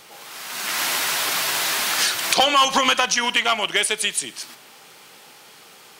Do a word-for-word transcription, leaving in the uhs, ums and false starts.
თომა უფრო მეტად ჯიუტი გამოდგა, ესეც იცით.